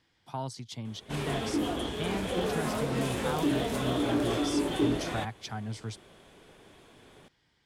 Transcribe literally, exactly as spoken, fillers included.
Policy Change Index, and interestingly, how that index can track China's response.